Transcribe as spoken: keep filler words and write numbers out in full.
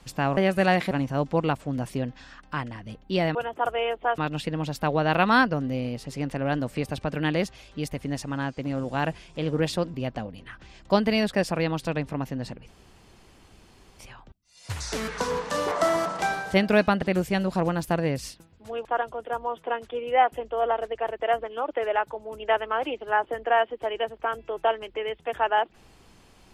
Esta Batallas de la Vejez organizado por la Fundación ANADE. Y además, Buenas tardes. Además nos iremos hasta Guadarrama, donde se siguen celebrando fiestas patronales y este fin de semana ha tenido lugar el grueso Día Taurina. Contenidos que desarrollamos tras la información de servicio. Centro de Pantera, Lucía Andújar, buenas tardes. Muy ahora encontramos tranquilidad en toda la red de carreteras del norte de la Comunidad de Madrid. Las entradas y salidas están totalmente despejadas.